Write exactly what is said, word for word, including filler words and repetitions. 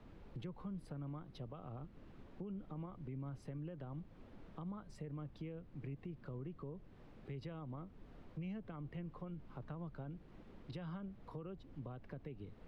ᱡᱚᱠᱷᱚᱱ ᱥᱟᱱᱟᱢᱟᱜ ᱪᱟᱵᱟᱜᱼᱟ, ᱩᱱ ᱟᱢᱟᱜ ᱵᱤᱢᱟ ᱥᱮᱢᱞᱮᱫᱟᱢ ᱟᱢᱟᱜ ᱥᱮᱨᱢᱟᱠᱤᱭᱟᱹ ᱵᱨᱤᱛᱛᱤ ᱠᱟᱹᱣᱰᱤ ᱠᱚ ᱵᱷᱮᱡᱟ ᱟᱢᱟ, ᱱᱤᱦᱟᱹᱛ ᱟᱢ ᱴᱷᱮᱱ ᱠᱷᱚᱱ ᱦᱟᱛᱟᱣ ᱟᱠᱟᱱ ᱡᱟᱦᱟᱱ ᱠᱷᱚᱨᱚᱪ ᱵᱟᱫ ᱠᱟᱛᱮ ᱜᱮ ᱾